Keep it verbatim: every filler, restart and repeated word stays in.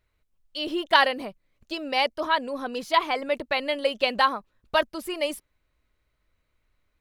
ਇਹੀ ਕਾਰਨ ਹੈ ਕੀ ਮੈਂ ਤੁਹਾਨੂੰ ਹਮੇਸ਼ਾ ਹੈਲਮੇਟ ਪਹਿਨਣ ਲਈ ਕਹਿੰਦਾ ਹਾਂ ਪਰ ਤੁਸੀਂ ਨਹੀਂ